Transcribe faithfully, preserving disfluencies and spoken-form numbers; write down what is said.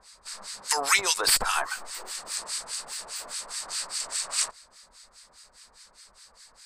For real this time.